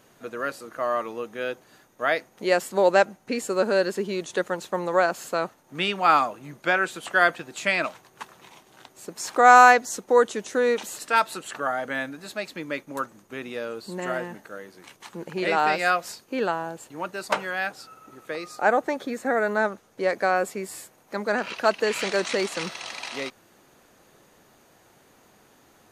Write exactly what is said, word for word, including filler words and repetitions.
but the rest of the car ought to look good, right? Yes, well, that piece of the hood is a huge difference from the rest. So. Meanwhile, you better subscribe to the channel. Subscribe, support your troops. Stop subscribing. It just makes me make more videos. Nah. It drives me crazy. He Anything lies. else? He lies. You want this on your ass? Your face? I don't think he's heard enough yet, guys. He's. I'm going to have to cut this and go chase him. Yeah.